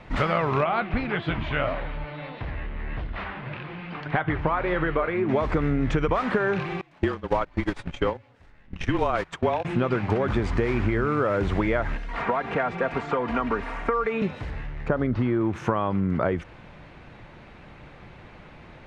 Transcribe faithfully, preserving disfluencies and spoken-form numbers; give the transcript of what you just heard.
to the Rod Peterson Show. Happy Friday, everybody. Welcome to the bunker here on the Rod Peterson Show. July twelfth, another gorgeous day here as we uh, broadcast episode number thirty, coming to you from a